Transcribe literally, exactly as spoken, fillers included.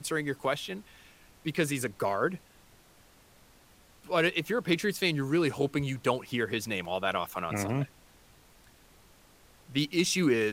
answering your question because he's a guard. But if you're a Patriots fan, you're really hoping you don't hear his name all that often on mm-hmm. Sunday. The issue is